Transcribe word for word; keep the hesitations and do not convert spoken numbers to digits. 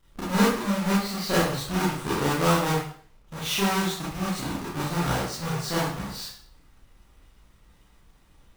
The note makes the sentence beautiful or rather it shows the beauty that resides in the sentence.